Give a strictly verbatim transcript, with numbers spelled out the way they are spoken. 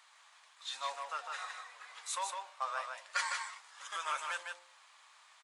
жиналып та сол ағайын үлкен рахмет.